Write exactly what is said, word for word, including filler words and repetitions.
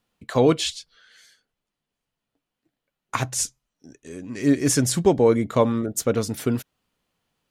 coacht, hat ist ins Super Bowl gekommen zweitausendfünf